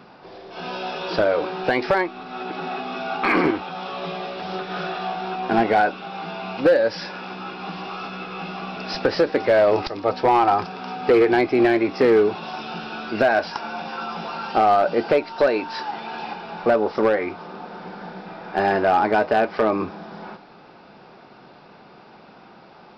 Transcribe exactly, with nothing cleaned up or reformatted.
So, thanks, Frank. And I got this Pacifico from Botswana, dated nineteen ninety-two vest. Uh, it takes plates, level three, and uh, I got that from